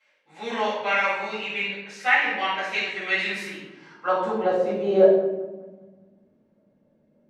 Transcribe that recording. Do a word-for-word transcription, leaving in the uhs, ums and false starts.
Vuro para vous ibin sali one state of emergency. Block two plus C B